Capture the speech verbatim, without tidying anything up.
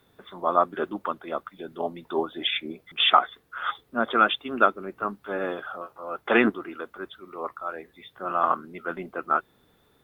sunt valabile după întâi aprilie două mii douăzeci și șase. În același timp, dacă ne uităm pe uh, trendurile prețurilor care există la nivel internațional,